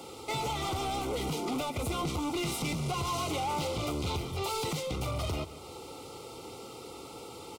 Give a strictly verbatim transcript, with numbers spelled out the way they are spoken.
Una canción publicitaria.